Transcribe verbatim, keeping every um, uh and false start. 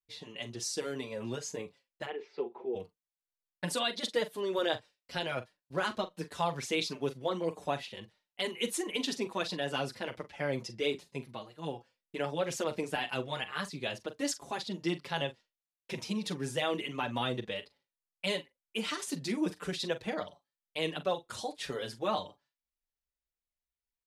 and discerning and listening. That is so cool. And so I just definitely want to kind of wrap up the conversation with one more question. And it's an interesting question as I was kind of preparing today to think about like, oh, you know, what are some of the things that I want to ask you guys? But this question did kind of continue to resound in my mind a bit. And it has to do with Christian apparel and about culture as well.